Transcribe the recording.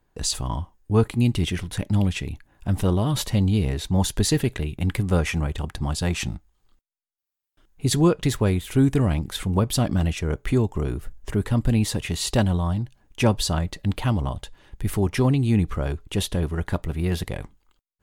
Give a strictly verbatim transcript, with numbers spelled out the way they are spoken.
Thus far, working in digital technology, and for the last ten years more specifically in conversion rate optimization. He's worked his way through the ranks from website manager at PureGroove through companies such as Stenaline, JobSite and Camelot before joining Unipro just over a couple of years ago.